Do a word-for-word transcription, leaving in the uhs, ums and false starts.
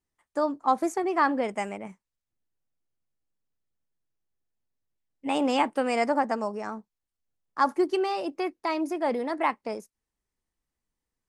तो ऑफिस में भी काम करता है मेरे। नहीं नहीं, अब तो मेरा तो खत्म हो गया। अब क्योंकि मैं इतने टाइम से कर रही हूँ ना प्रैक्टिस।